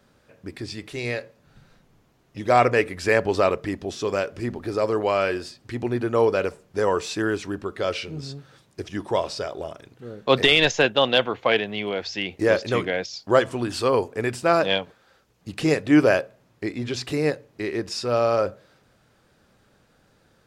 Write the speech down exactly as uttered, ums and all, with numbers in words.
because you can't. You got to make examples out of people so that people, because otherwise people need to know that if there are serious repercussions mm-hmm. if you cross that line. Right. Well, Dana and, said they'll never fight in the U F C. Yeah, those two no, guys. Rightfully so. And it's not, yeah. you can't do that. It, you just can't. It, it's, uh,